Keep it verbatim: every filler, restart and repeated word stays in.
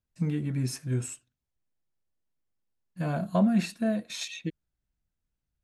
gibi hissediyorsun. Yani ama işte şey